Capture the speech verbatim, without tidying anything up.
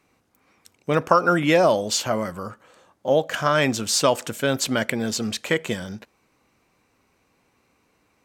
When a partner yells, however, all kinds of self-defense mechanisms kick in,